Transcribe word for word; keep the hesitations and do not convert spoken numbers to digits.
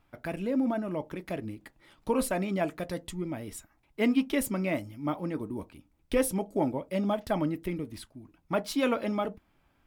kar lemo manolokre kar nek, koro sani inyal kata twe maesa. En gi kes mang'eny ma onego duoki. Kes mokwongo en mar tamo nyithindo dhi skul. Machielo en mar